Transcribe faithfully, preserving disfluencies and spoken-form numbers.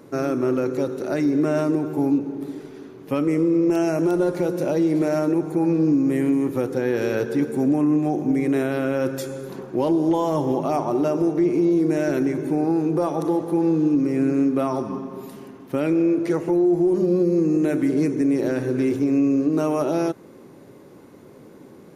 ملكت أيمانكم فمما ملكت أيمانكم من فتياتكم المؤمنات والله أعلم بإيمانكم بعضكم من بعض فانكحوهن بإذن أهلهن وآتوهن